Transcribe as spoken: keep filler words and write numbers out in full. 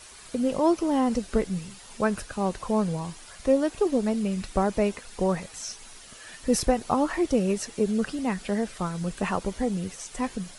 In the old land of Brittany, once called Cornwall, there lived a woman named Barbaik Bourhis, who spent all her days in looking after her farm with the help of her niece Tephany.